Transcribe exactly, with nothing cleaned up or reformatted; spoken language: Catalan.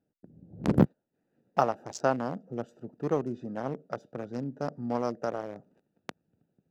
A la façana, l'estructura original es presenta molt alterada.